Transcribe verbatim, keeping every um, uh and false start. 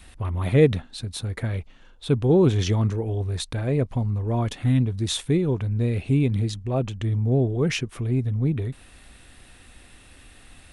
"By my head," said Sir Kay, "Sir Bors is yonder all this day upon the right hand of this field, and there he and his blood do more worshipfully than we do."